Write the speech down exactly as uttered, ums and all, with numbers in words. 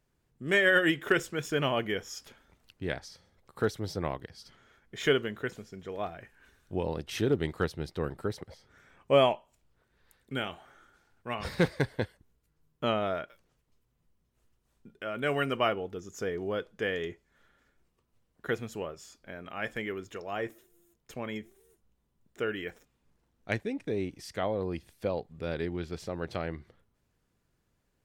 Merry Christmas in August. Yes, Christmas in August. It should have been Christmas in July. Well, it should have been Christmas during Christmas. Well, no. Wrong. uh, uh, nowhere in the Bible does it say what day Christmas was. And I think it was July twentieth, thirtieth. I think they scholarly felt that it was a summertime